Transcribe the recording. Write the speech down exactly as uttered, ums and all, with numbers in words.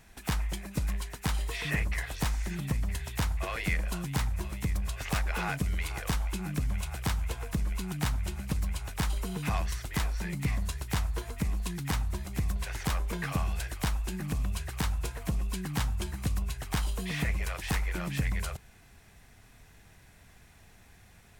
Shake it up, shake it up, shake it up.